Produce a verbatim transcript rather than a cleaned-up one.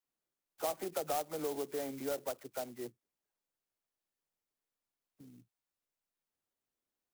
काफी तादाद में लोग होते हैं इंडिया और पाकिस्तान के।